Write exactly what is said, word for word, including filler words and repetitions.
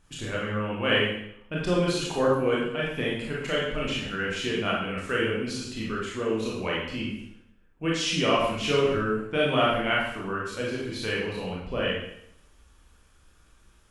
to having her own way, until Missus Quirk would, I think, have tried punishing her if she had not been afraid of Missus T-Birch's rows of white teeth, which she often showed her, then laughing afterwards as if to say it was only play.